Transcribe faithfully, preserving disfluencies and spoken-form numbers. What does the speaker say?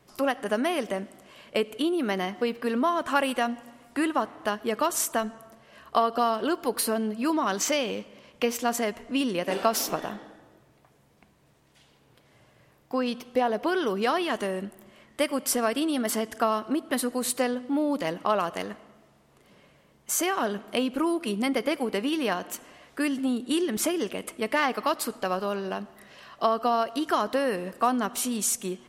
Tuletada meelde, et inimene võib küll maad harida, külvata ja kasta, aga lõpuks on Jumal see, kes laseb viljadel kasvada. Kuid peale põllu- ja aiatöö tegutsevad inimesed ka mitmesugustel muudel aladel. Seal ei pruugi nende tegude viljad küll nii ilmselged ja käega katsutavad olla, aga iga töö kannab siiski